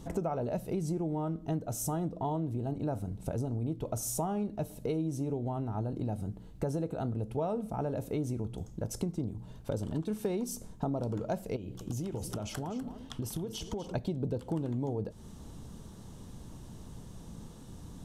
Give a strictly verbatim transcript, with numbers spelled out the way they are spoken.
acted على ال إف إيه صفر واحد and assigned on فيلان إحدى عشر. فإذا we need to assign إف إيه صفر واحد على ال إحدى عشر. كذلك الأمر ل اثناشر على ال إف إيه صفر اثنين. Let's continue. فإذا interface همرة بلو إف إيه صفر سلاش واحد. السويتش بورت أكيد بدها تكون المود